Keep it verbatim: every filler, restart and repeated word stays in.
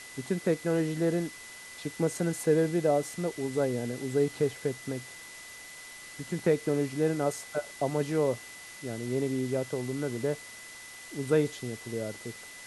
Bütün teknolojilerin çıkmasının sebebi de aslında uzay yani. Uzayı keşfetmek. Bütün teknolojilerin aslında amacı o. Yani yeni bir icat olduğunda bile uzay için yapılıyor artık.